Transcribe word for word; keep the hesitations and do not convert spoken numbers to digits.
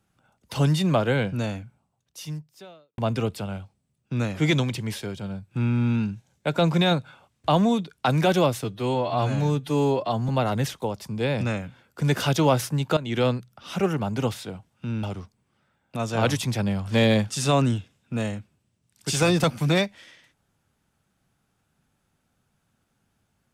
던진 말을 네. 진짜 만들었잖아요. 네. 그게 너무 재밌어요 저는. 음. 약간 그냥 아무 안 가져왔어도 아무도 네. 아무 말 안 했을 것 같은데 네. 근데 가져왔으니까 이런 하루를 만들었어요. 음. 하루. 맞아요. 아주 칭찬해요. 네. 지선이. 네. 그쵸? 지선이 덕분에